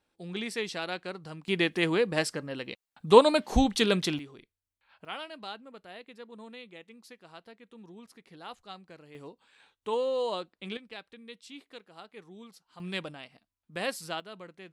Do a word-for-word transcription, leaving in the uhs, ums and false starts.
उंगली से इशारा कर धमकी देते हुए बहस करने लगे। दोनों में खूब चिल्लम चिल्ली हुई। राणा ने बाद में बताया कि जब उन्होंने गैटिंग से कहा था कि तुम रूल्स के खिलाफ काम कर रहे हो, तो इंग्लैंड कैप्टन ने चीख कर कहा कि रूल्स हमने बनाए हैं। बहस ज्यादा बढ़ते